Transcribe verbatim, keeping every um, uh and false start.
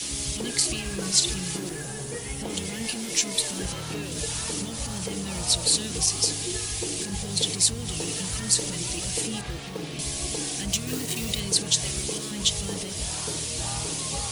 Inexperienced in war, held a rank in the troops by their birth, not by their merits or services, composed a disorderly and consequently a feeble army, and during the few days which they were obliged by their